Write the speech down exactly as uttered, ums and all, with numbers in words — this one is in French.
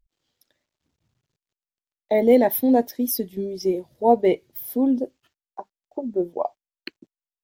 Elle est la fondatrice du musée Roy B. Fuld à Courbevoie.